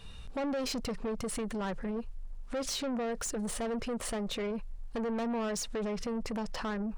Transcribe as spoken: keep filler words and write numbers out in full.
One day she took me to see the library, rich in works of the seventeenth century and in memoirs relating to that time.